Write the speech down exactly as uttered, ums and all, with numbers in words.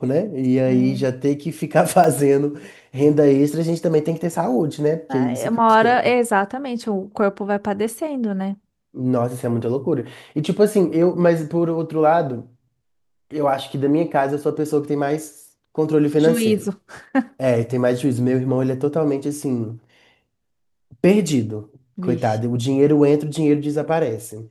né? E aí já Hum. ter que ficar fazendo renda extra, a gente também tem que ter saúde, né? Porque É, isso, uma hora, exatamente, o corpo vai padecendo, né? nossa, isso é muita loucura. E tipo assim, eu, mas por outro lado, eu acho que da minha casa eu sou a pessoa que tem mais controle financeiro. Juízo. É, tem mais juízo. Meu irmão, ele é totalmente assim, perdido. Vixe. Coitado. O dinheiro entra, o dinheiro desaparece.